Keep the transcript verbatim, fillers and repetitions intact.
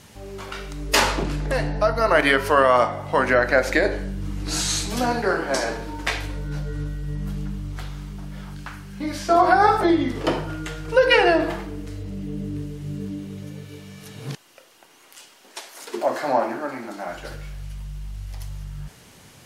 Hey, I've got an idea for a horn jackass skit. Slenderhead. He's so happy. Look at him. Oh, come on, you're running the magic.